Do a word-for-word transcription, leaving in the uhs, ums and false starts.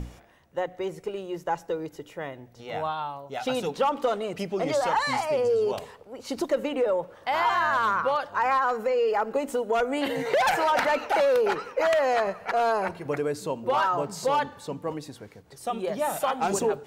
that basically used that story to trend. Yeah. Wow. Yeah. She so jumped on it. People usurp like, hey, these things as well. She took a video. Uh, ah, but I have a, I'm going to worry two hundred K. Yeah. Uh, okay, but there were some, but, wow. but some, but, some promises were kept. Some, yes, yeah. Some and would so have